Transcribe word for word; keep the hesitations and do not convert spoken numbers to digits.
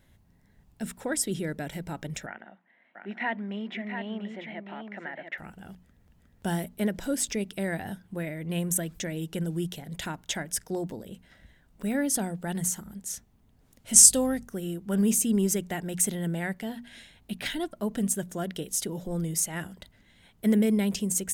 Of course we hear about hip-hop in Toronto. We've had major We've had names major in hip-hop come out of Toronto. But in a post-Drake era, where names like Drake and The Weeknd top charts globally, where is our renaissance? Historically, when we see music that makes it in America, it kind of opens the floodgates to a whole new sound. In the mid nineteen sixties,